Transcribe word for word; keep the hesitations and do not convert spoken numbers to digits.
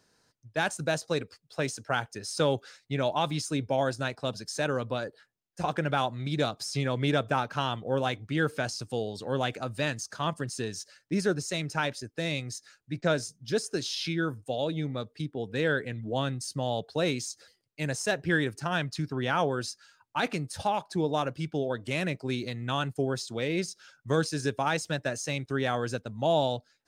that's the best play to place to practice. So, you know, obviously bars, nightclubs, et cetera, but talking about meetups, you know, meetup dot com, or like beer festivals, or like events, conferences, these are the same types of things, because just the sheer volume of people there in one small place in a set period of time, two, three hours, I can talk to a lot of people organically in non-forced ways, versus if I spent that same three hours at the mall